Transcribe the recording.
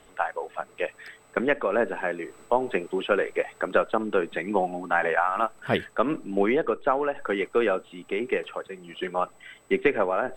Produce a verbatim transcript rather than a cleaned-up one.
大部分嘅。咁一個咧就係聯邦政府出嚟嘅，咁就針對整個澳大利亞啦。係。咁每一個州咧，佢亦都有自己嘅財政預算案，亦即係話咧，